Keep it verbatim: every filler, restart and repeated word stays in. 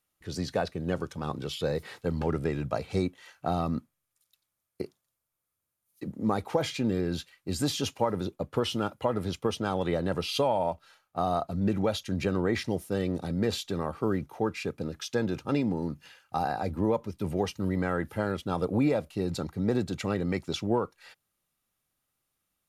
because these guys can never come out and just say they're motivated by hate. Um, it, it, my question is, is this just part of his, a person, part of his personality I never saw, uh, a Midwestern generational thing I missed in our hurried courtship and extended honeymoon? Uh, I grew up with divorced and remarried parents. Now that we have kids, I'm committed to trying to make this work.